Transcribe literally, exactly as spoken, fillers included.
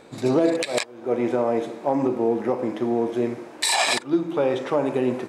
The red player has got his eyes on the ball dropping towards him. The blue player is trying to get into